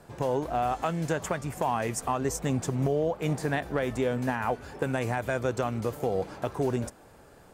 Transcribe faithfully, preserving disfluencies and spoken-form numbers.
Uh, under twenty-fives are listening to more internet radio now than they have ever done before, according to